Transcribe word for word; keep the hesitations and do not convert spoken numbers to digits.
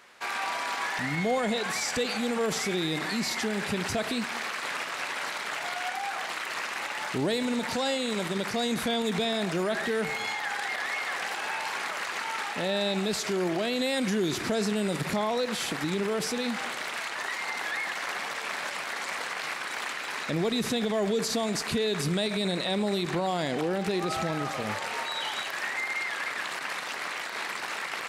Morehead State University in Eastern Kentucky. Raymond McLean of the McLean Family Band, director. And Mister Wayne Andrews, president of the college, of the university. And what do you think of our Woodsongs kids, Megan and Emily Bryant? Weren't they just wonderful?